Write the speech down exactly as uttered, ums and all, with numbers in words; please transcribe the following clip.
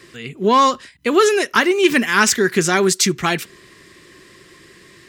Well, it wasn't. I didn't even ask her because I was too prideful.